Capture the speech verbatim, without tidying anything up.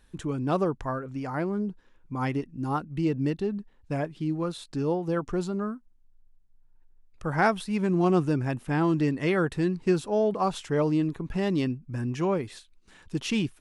to another part of the island, might it not be admitted that he was still their prisoner? Perhaps even one of them had found in Ayrton his old Australian companion, Ben Joyce, the chief